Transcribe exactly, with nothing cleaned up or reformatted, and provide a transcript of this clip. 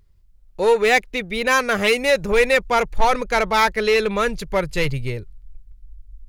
ओ व्यक्ति बिना नहयने धोने परफॉर्म करबाक लेल मञ्च पर चढ़ि गेल।